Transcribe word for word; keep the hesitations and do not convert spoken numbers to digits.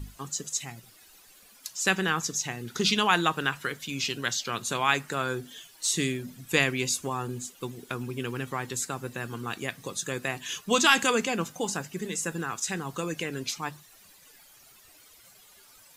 out of ten. seven out of ten. Because, you know, I love an Afrofusion restaurant. So I go to various ones. And, um, you know, whenever I discover them, I'm like, yep, got to go there. Would I go again? Of course, I've given it seven out of ten. I'll go again and try